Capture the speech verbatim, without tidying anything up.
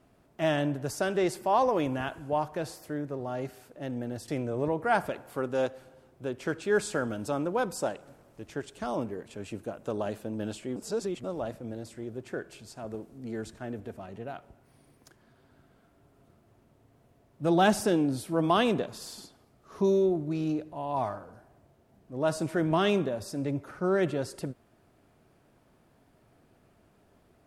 And the Sundays following that walk us through the life and ministry, and the little graphic for the, the church year sermons on the website, the church calendar. It shows you've got the life and ministry of the the life and ministry of the church. It's how the years kind of divided up. The lessons remind us who we are. The lessons remind us and encourage us to